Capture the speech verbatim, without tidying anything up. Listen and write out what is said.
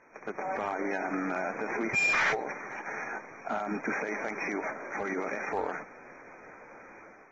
by um, uh, the three four um, to say thank you for your effort.